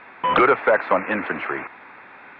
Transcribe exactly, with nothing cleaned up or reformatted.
Good effects on infantry.